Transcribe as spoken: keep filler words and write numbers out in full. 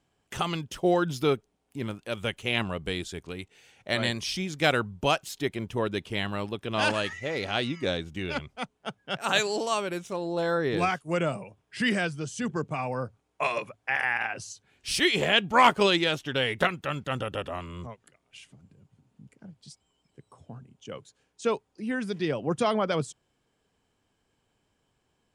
coming towards the, you know, the camera, basically. And right. then she's got her butt sticking toward the camera, looking all like, hey, how you guys doing? I love it. It's hilarious. Black Widow. She has the superpower of ass. She had broccoli yesterday. Dun, dun, dun, dun, dun, dun. Oh, gosh. You gotta just the corny jokes. So here's the deal. We're talking about that with